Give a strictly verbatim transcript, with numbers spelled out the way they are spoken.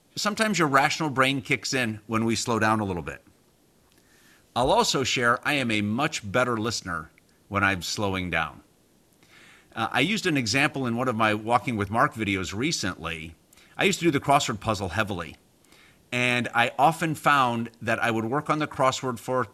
Sometimes your rational brain kicks in when we slow down a little bit. I'll also share I am a much better listener when I'm slowing down. Uh, I used an example in one of my Walking with Mark videos recently. I used to do the crossword puzzle heavily, and I often found that I would work on the crossword for